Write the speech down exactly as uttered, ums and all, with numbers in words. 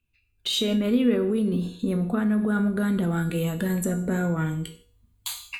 Tushemerirwe Winnie ye mukwano gwa muganda wange eyaganza bba wange.